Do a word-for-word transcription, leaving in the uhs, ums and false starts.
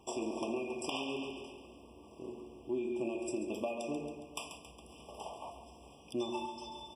Connected, we connecting the battery. No.